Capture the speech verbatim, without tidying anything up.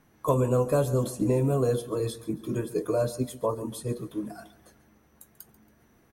Com en el cas del cinema, les reescriptures de clàssics poden ser tot un art.